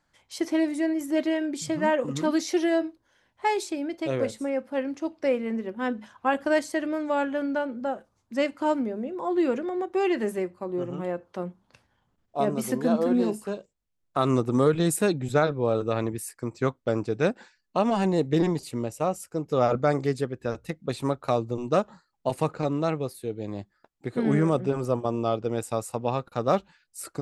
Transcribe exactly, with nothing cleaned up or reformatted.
İşte televizyon izlerim, bir Hı hı, hı şeyler hı. çalışırım. Her şeyimi tek başıma Evet. yaparım. Çok da eğlenirim. Hem arkadaşlarımın varlığından da zevk almıyor muyum? Alıyorum ama böyle de zevk Hı alıyorum hı. hayattan. Ya bir Anladım. Ya sıkıntım yok. öyleyse anladım. Öyleyse güzel bu arada, hani bir sıkıntı yok bence de. Ama hani benim için mesela sıkıntı var. Ben gece mesela tek başıma kaldığımda afakanlar basıyor beni. Bir uyumadığım Hmm. zamanlarda mesela sabaha kadar